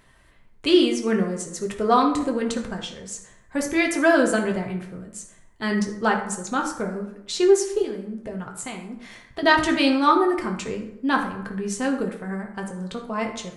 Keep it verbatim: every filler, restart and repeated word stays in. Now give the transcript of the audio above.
These were noises which belonged to the winter pleasures. Her spirits rose under their influence, and, like Missus Musgrove, she was feeling, though not saying, that after being long in the country, nothing could be so good for her as a little quiet cheerfulness.